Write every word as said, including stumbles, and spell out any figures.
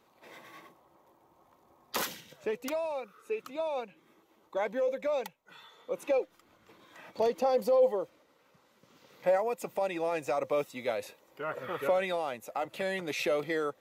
Safety on, safety on. Grab your other gun. Let's go. Playtime's over. Hey, I want some funny lines out of both of you guys. Funny lines. I'm carrying the show here.